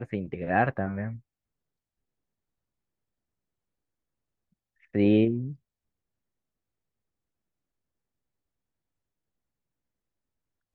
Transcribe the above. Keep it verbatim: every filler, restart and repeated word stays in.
Pues integrar también. Sí,